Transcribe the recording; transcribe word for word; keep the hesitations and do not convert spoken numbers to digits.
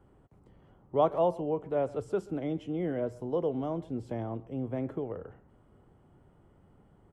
Rock also worked as assistant engineer at the Little Mountain Sound in Vancouver.